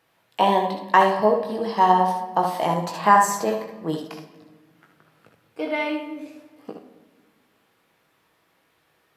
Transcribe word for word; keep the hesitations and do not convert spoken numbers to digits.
And I hope you have a fantastic week. Good night.